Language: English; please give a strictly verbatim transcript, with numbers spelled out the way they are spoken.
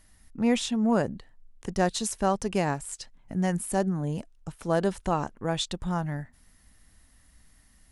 Meerschaum would. The Duchess felt aghast, and then suddenly a flood of thought rushed upon her.